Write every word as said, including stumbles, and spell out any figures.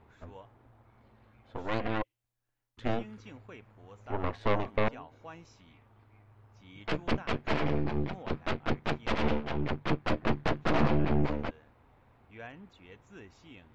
说：应敬会菩萨广教欢喜，及诸大众默然而听。凡此缘觉自性。